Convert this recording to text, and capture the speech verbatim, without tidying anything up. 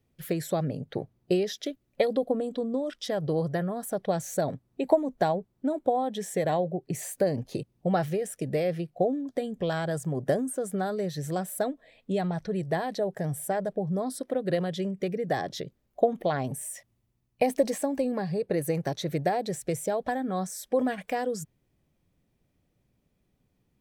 aperfeiçoamento. Este é o documento norteador da nossa atuação e, como tal, não pode ser algo estanque, uma vez que deve contemplar as mudanças na legislação e a maturidade alcançada por nosso programa de integridade, Compliance. Esta edição tem uma representatividade especial para nós por marcar os